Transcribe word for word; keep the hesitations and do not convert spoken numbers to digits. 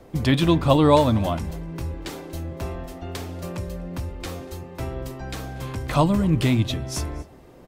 Digital color all-in-one. Color engages.